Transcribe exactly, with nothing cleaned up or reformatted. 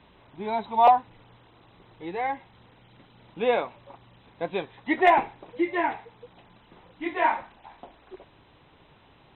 Leo Escobar? Are you there? Leo. That's him. Get down! Get down! Get down!